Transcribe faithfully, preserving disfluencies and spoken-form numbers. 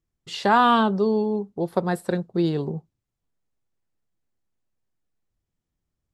Puxado ou foi mais tranquilo?